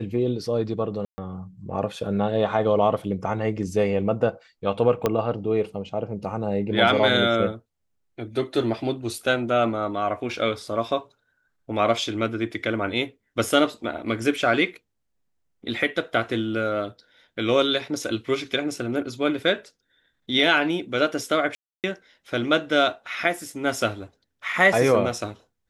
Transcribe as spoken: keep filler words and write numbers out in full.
الفي ال اس اي دي برضه انا ما اعرفش عنها اي حاجه، ولا اعرف الامتحان هيجي ازاي. هي الماده يعتبر كلها هاردوير، فمش عارف امتحانها هيجي يا عم، منظره عامل ازاي. آه، الدكتور محمود بستان ده ما ما اعرفوش قوي الصراحه، وما اعرفش الماده دي بتتكلم عن ايه. بس انا بس ما ما اكذبش عليك، الحته بتاعت ال- اللي هو اللي احنا س- البروجكت اللي احنا سلمناه الاسبوع اللي فات، يعني بدات استوعب شويه. فالماده حاسس انها سهله، حاسس انها ايوه، سهله.